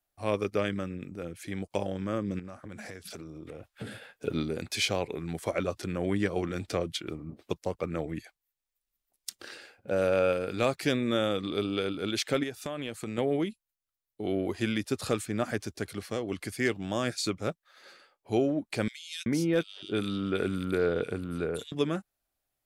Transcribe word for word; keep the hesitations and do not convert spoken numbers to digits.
هذا دايمًا في مقاومة من ناح من حيث ال الانتشار المفاعلات النووية أو الإنتاج بالطاقة النووية. آآ لكن ال ال الإشكالية الثانية في النووي، وهي اللي تدخل في ناحية التكلفة والكثير ما يحسبها، هو كمية ال ال الأنظمة